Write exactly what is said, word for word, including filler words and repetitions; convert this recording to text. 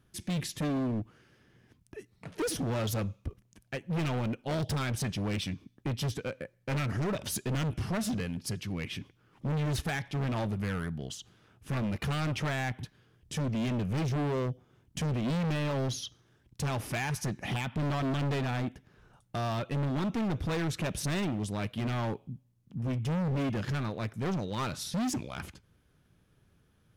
speaks to this was a you know an all-time situation. It's just a, an unheard of, an unprecedented situation when you just factor in all the variables from the contract to the individual to the emails to how fast it happened on Monday night. Uh, and the one thing the players kept saying was like, you know, we do need to kind of like, there's a lot of season left.